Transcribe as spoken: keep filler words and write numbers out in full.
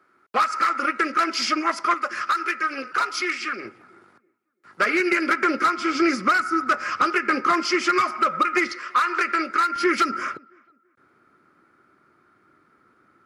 What's called the written constitution? What's called the unwritten constitution? The Indian written constitution is versus the unwritten constitution of the British unwritten constitution.